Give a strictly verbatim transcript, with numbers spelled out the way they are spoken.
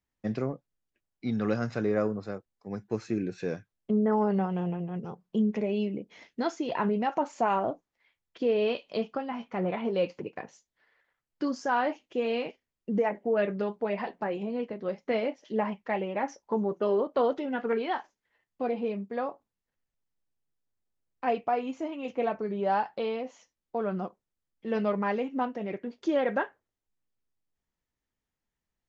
Entro y no lo dejan salir a uno, o sea, ¿cómo es posible? O sea, No, no, no, no, no, no, increíble. No, sí, a mí me ha pasado que es con las escaleras eléctricas. Tú sabes que de acuerdo pues al país en el que tú estés, las escaleras, como todo, todo tiene una prioridad. Por ejemplo, hay países en el que la prioridad es, o lo, no- lo normal es mantener tu izquierda